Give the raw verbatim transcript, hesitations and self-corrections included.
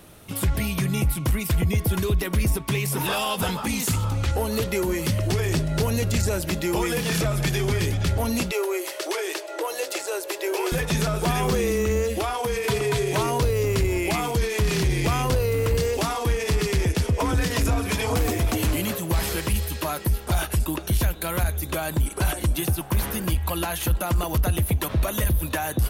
To be, you need to breathe, you need to know there is a place of love and peace. Only the way, way. Only Jesus be the way. Only Jesus be the way. Only the way, way. Only Jesus be the way. Only Jesus be the way. One way, one way, one way, one way, one way. Only Jesus be the way. You need to watch the beat to party. Ah, go kiss and karate gani. Ah, Jesus Christ ni kola shota ma wata le fi double left daddy.